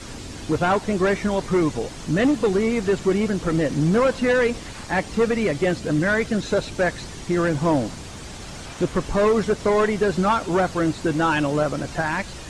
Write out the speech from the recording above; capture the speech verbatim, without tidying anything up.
without congressional approval. Many believe this would even permit military activity against American suspects here at home. The proposed authority does not reference the nine eleven attacks,